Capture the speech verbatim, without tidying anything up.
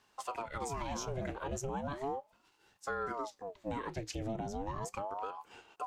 Statt dann alles Falsche, wir können alles neu machen. So die Adjektive oder so ausklappen.